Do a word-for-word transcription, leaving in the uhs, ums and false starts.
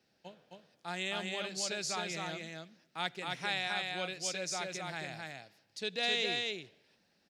I am, I am what it what says, says I am. I am. I can, I can have, have what it what says, it says I, can I can have. have. Today, Today